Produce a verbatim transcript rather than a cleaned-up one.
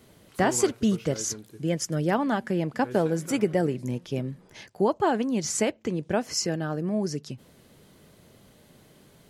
Tas ir Pīters, viens no jaunākajiem kapelas Dziga dalībniekiem. Kopā viņi ir septiņi profesionāli mūziķi.